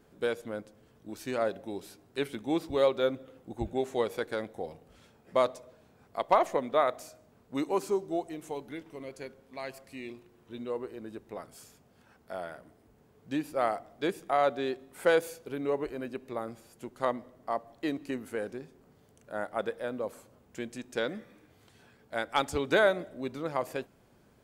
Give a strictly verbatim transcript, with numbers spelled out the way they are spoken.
birthment. We'll see how it goes. If it goes well, then we could go for a second call. But apart from that, we also go in for grid-connected large-scale renewable energy plants. Um, these, are, these are the first renewable energy plants to come up in Cape Verde uh, at the end of twenty ten. And until then, we didn't have such